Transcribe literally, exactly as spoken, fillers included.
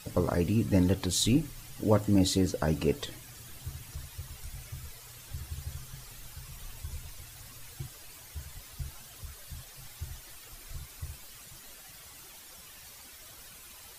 Apple I D. Then let us see what message I get.